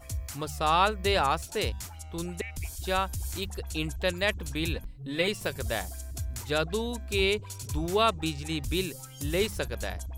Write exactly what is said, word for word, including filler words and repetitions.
मसाल दे आस्तै, तुं'दे बिच्चा इक इंटरनेट बिल लेई सकदा ऐ, जदूं के दूआ बिजली बिल लेई सकदा ऐ।